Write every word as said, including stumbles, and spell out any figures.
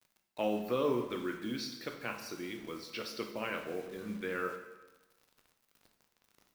although the reduced capacity was justifiable in their